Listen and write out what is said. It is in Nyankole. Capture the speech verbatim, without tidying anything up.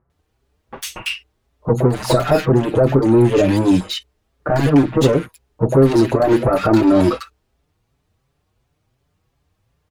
Okwezi kwa Aprili kwakurimu enjura nyingi kandi omukiro okwezi nikura nikwaka munonga.